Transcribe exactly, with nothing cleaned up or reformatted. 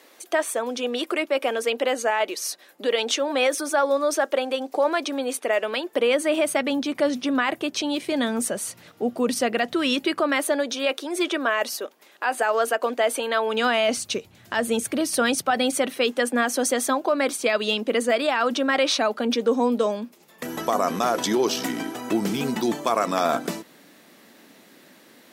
Capacitação de micro e pequenos empresários. Durante um mês, os alunos aprendem como administrar uma empresa e recebem dicas de marketing e finanças. O curso é gratuito e começa no dia quinze de março. As aulas acontecem na UniOeste. As inscrições podem ser feitas na Associação Comercial e Empresarial de Marechal Cândido Rondon. Paraná de hoje, unindo o Paraná.